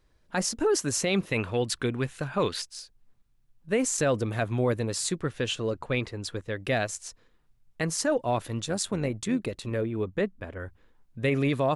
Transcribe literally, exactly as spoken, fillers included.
I suppose the same thing holds good with the hosts. They seldom have more than a superficial acquaintance with their guests, and so often just when they do get to know you a bit better, they leave off